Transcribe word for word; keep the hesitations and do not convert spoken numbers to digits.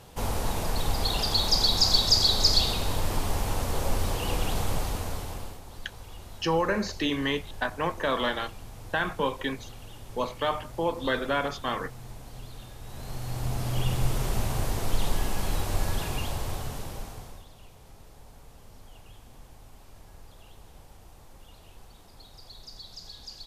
Jordan's teammate at North Carolina, Sam Perkins, was drafted fourth by the Dallas Mavericks.